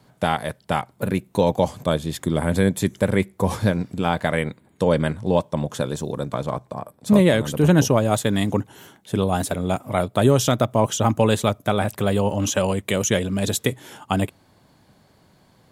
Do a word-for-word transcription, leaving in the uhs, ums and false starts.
että, että rikkooko, tai siis kyllähän se nyt sitten rikkoo sen lääkärin toimen luottamuksellisuuden tai saattaa... saattaa niin ja yksityisen suoja-asia niin kuin sillä lainsäädännöllä rajoittaa. Joissain tapauksissahan poliisilla tällä hetkellä jo on se oikeus ja ilmeisesti ainakin